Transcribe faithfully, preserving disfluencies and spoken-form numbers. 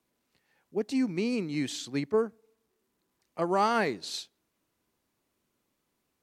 What do you mean, you sleeper? Arise.